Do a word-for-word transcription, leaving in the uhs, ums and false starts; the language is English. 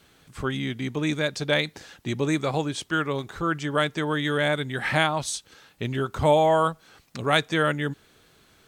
for you. Do you believe that today? Do you believe the Holy Spirit will encourage you right there where you're at, in your house, in your car, right there on your